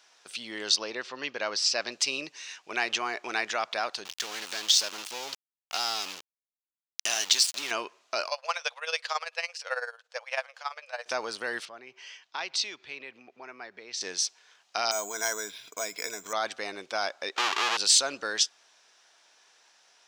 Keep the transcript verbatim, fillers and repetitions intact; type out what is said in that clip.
a few years later for me, but I was seventeen when I joined, when I dropped out to join Avenged Sevenfold. Um, uh, just, you know, uh, one of the really common things or that we have in common that I thought was very funny. I too painted one of my basses uh, when I was like in a garage band and thought it, it was a Sunburst.